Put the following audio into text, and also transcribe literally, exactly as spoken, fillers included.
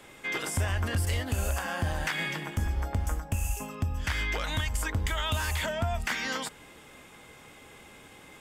with a sadness in her eye. What makes a girl like her feel